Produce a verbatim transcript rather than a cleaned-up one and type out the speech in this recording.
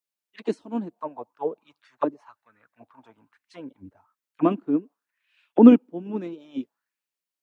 이렇게 선언했던 것도 이 두 가지 사건의 공통적인 특징입니다. 그만큼 오늘 본문의 이